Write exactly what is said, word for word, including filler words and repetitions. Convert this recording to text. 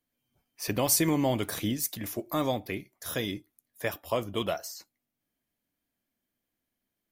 C'est dans ces moments de crise qu'il faut inventer, créer, faire preuve d'audace.